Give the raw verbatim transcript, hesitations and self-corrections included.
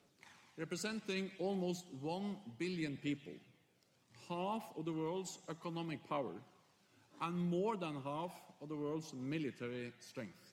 Representing almost one billion people, half of the world's economic power, and more than half of the world's military strength.